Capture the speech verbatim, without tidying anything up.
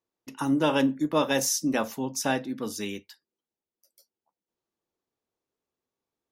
mit anderen Überresten der Vorzeit übersät.